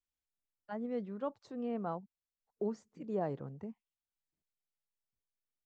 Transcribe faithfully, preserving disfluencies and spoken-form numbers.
아니면 유럽 중에 막 오스트리아 이런데?